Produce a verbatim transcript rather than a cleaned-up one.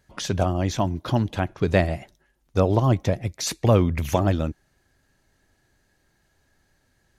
Oxidize on contact with air. The lighter explode violently.